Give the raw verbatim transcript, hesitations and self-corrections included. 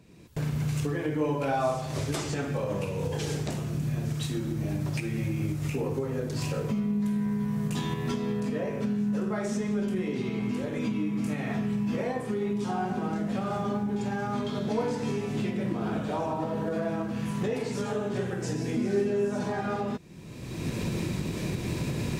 We're going to go about this tempo. One and two and three, four. Go ahead and start. Okay? Everybody sing with me. Ready? And every time I come to town, the boys keep kicking my dog around. Makes no difference if he is a hound.